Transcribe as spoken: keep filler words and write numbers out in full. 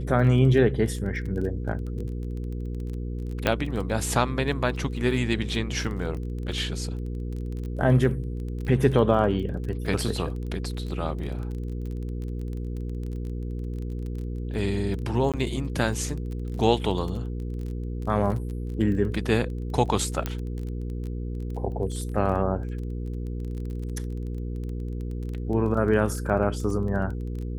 Bir tane yiyince de kesmiyor şimdi benim kartımı. Ya bilmiyorum ya, Senbei'nin ben çok ileri gidebileceğini düşünmüyorum açıkçası. Bence Petito daha iyi ya. Petito, Petito. Petito'dur abi ya. Ee, Brownie Intense'in Gold olanı. Tamam, bildim. Bir de Coco Star. Coco Star. Burada biraz kararsızım ya.